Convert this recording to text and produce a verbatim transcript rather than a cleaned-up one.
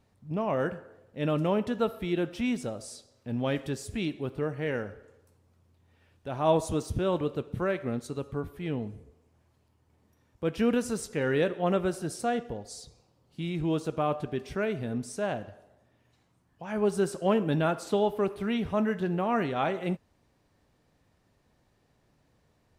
nard and anointed the feet of Jesus and wiped his feet with her hair. The house was filled with the fragrance of the perfume. But Judas Iscariot, one of his disciples, he who was about to betray him, said, "Why was this ointment not sold for three hundred denarii and